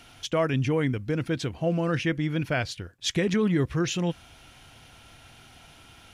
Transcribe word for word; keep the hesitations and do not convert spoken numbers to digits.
Start enjoying the benefits of homeownership even faster. Schedule your personal